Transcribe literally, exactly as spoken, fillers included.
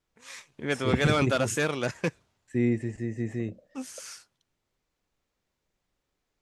Y me tuve que levantar a Sí, hacerla. sí, sí, sí, sí, sí.